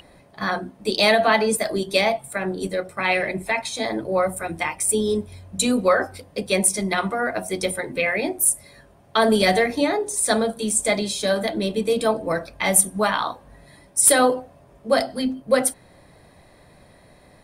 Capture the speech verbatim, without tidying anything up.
Um, the antibodies that we get from either prior infection or from vaccine do work against a number of the different variants. On the other hand, some of these studies show that maybe they don't work as well. So what we what's